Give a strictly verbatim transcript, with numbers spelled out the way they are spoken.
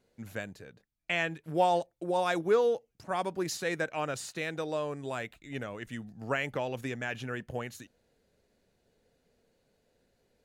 invented. And while while I will probably say that on a standalone, like, you know, if you rank all of the imaginary points that